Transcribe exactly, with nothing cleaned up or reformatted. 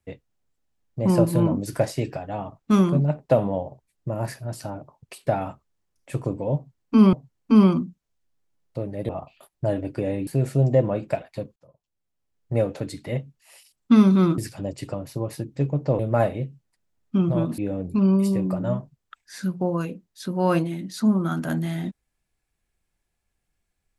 てう瞑想するのはんうん難しいから、うん少なくとも、まあ、朝朝起きた直後うんうんと寝るはなるべくやる。数分でもいいからちょっと目を閉じてうんうん静かな時間を過ごすっていうことを寝る前うんのするよううにしてるかん。な。すごい、すごいね。そうなんだね。